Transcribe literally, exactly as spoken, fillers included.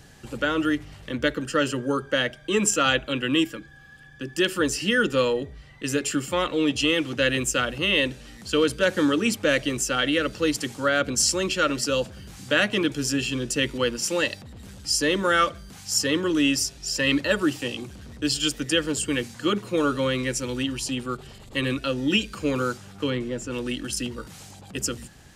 the boundary, and Beckham tries to work back inside underneath him. The difference here, though, is that Trufant only jammed with that inside hand, so as Beckham released back inside, he had a place to grab and slingshot himself back into position to take away the slant. Same route, same release, same everything. This is just the difference between a good corner going against an elite receiver and an elite corner going against an elite receiver. It's a